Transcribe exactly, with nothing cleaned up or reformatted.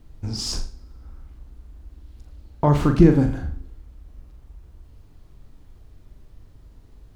are forgiven.